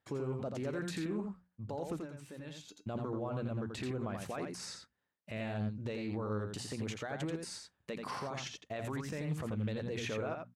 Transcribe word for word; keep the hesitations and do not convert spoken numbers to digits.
flew, but the other two, both of them finished number one and number two in my flights, and they were distinguished graduates. They crushed everything from the minute they showed up.